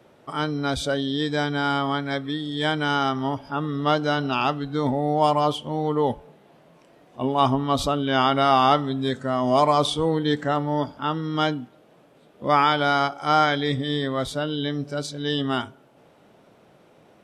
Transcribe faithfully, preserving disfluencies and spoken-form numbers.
أن سيدنا ونبينا محمدًا عبده ورسوله. اللهم صل على عبدك ورسولك محمد وعلى آله وسلم تسليما.